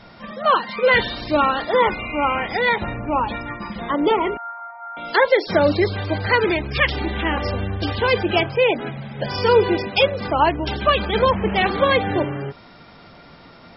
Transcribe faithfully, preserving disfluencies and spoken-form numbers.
Much left, right, left, right, left, right. And then other soldiers will come and attack the castle and try to get in, but soldiers inside will fight them off with their rifles.